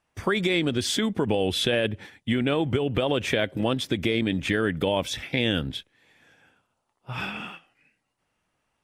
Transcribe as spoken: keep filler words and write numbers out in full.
pregame of the Super Bowl said, you know, Bill Belichick wants the game in Jared Goff's hands.